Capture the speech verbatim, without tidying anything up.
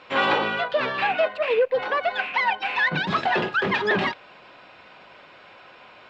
You can't tell that to me, you big brother. You saw it, you saw it.